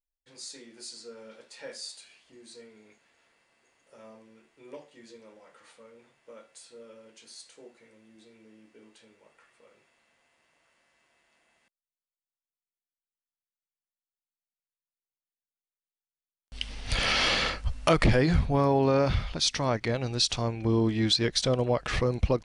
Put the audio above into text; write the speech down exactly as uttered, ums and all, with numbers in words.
You can see this is a, a test using, um, not using a microphone, but uh, just talking and using the built-in microphone. Okay, well uh, let's try again, and this time we'll use the external microphone plugged